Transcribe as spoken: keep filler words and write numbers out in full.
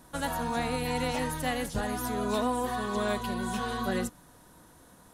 That's the way it is, that his body's too old for working, but his